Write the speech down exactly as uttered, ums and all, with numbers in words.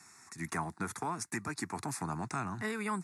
C'est du quarante-neuf trois, ce débat qui est pourtant fondamental. Hein. Et oui, on